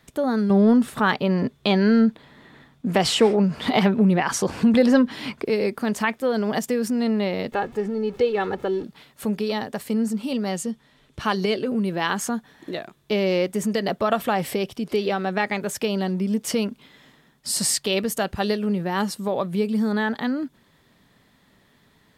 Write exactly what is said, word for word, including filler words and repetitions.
Der er nogen fra en anden version af universet. Hun bliver ligesom øh, kontaktet af nogen. Altså det er jo sådan en, øh, der, der er sådan en idé om, at der fungerer, der findes en hel masse parallelle universer. Yeah. Øh, det er sådan den der butterfly-effekt-idé om, at hver gang der sker en eller anden lille ting, så skabes der et parallelt univers, hvor virkeligheden er en anden.